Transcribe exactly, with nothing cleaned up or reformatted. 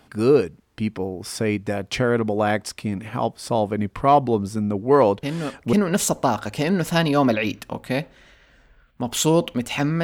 good. People say that charitable acts can help solve any problems in the world. كأنه كأنه نفس الطاقة، كأنه ثاني يوم العيد. أوكي، مبسوط متحمس